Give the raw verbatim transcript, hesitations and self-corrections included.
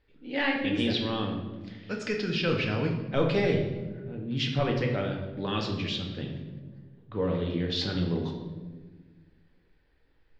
Yeah, I and think he's so. wrong. Let's get to the show, shall we? Okay, uh, you should probably take a lozenge or something, Gorley, your sunny little